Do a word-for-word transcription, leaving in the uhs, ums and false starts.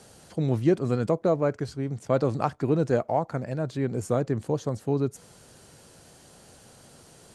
promoviert und seine Doktorarbeit geschrieben. zweitausendacht gründete er Orkan Energy und ist seitdem Vorstandsvorsitzender